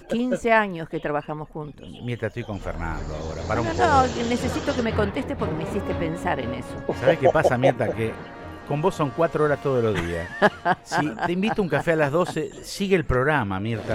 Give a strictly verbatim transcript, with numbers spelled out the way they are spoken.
quince años que trabajamos juntos. Mientras estoy con Fernando ahora. Para no, un no, no, necesito que me conteste porque me hiciste pensar en eso. ¿Sabes qué pasa, Mieta? Que con vos son cuatro horas todos los días. Si te invito a un café a las doce, sigue el programa, Mirta.